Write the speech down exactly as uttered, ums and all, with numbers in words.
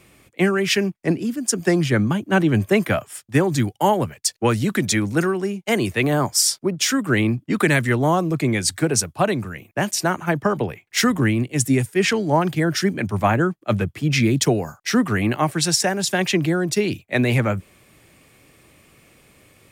aeration, and even some things you might not even think of. They'll do all of it, while you can do literally anything else. With TruGreen, you can have your lawn looking as good as a putting green. That's not hyperbole. TruGreen is the official lawn care treatment provider of the P G A Tour. TruGreen offers a satisfaction guarantee, and they have a